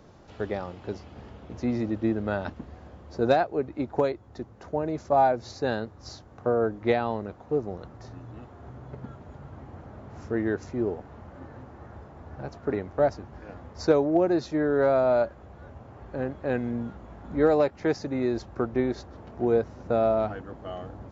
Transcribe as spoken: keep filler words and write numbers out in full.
per gallon, because it's easy to do the math. So that would equate to twenty-five cents per gallon equivalent mm-hmm. for your fuel. That's pretty impressive. Yeah. So what is your, uh, and, and your electricity is produced with uh, hydropower.